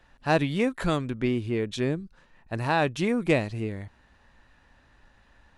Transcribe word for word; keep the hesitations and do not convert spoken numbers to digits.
How do you come to be here, Jim? And how'd you get here?